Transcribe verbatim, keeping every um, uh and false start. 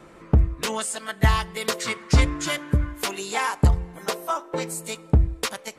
No some dog them chip chip chip fully auto. When I fuck with stick, but the